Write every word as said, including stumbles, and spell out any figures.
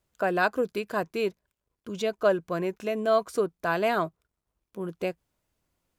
कलाकृती खातीर तुजे कल्पनेंतले नग सोदतालें हांव, पूण ते